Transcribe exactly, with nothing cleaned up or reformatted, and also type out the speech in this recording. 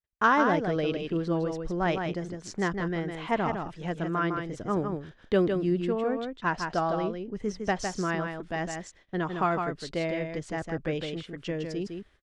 I like a lady who is always polite and doesn't snap a man's head off if he has a mind of his own. Don't you, George? Asked Dolly, with his best smile for Bess and a Harvard stare of disapprobation for Josie.